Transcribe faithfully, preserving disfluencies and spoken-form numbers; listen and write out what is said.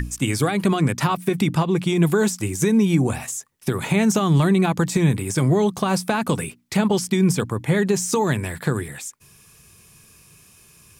is ranked among the top fifty public universities in the U S Through hands-on learning opportunities and world-class faculty, Temple students are prepared to soar in their careers.